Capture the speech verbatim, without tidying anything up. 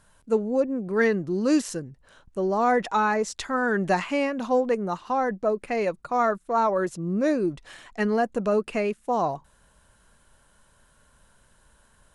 The wooden grin loosened. The large eyes turned. The hand holding the hard bouquet of carved flowers moved and let the bouquet fall.